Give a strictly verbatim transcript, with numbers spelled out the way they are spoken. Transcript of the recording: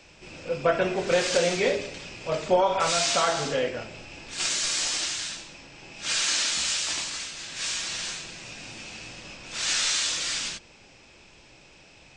Button को press करेंगे और फॉग आना स्टार्ट हो जाएगा।